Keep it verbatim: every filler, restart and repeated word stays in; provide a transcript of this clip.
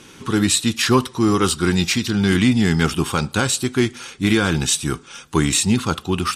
провести четкую разграничительную линию между фантастикой и реальностью, пояснив, откуда что